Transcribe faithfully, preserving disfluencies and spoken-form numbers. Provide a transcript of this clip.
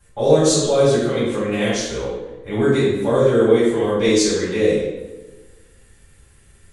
All our supplies are coming from Nashville, and we're getting farther away from our base every day.